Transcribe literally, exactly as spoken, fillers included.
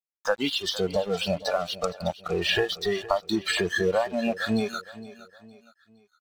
Количество дорожно-транспортных происшествий, погибших и раненых в них